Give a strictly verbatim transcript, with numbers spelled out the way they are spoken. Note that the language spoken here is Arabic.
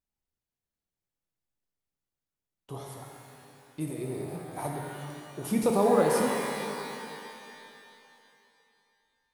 تحفه. ايه ده ايه ده ايه ده لحد. وفي تطور يا سيف.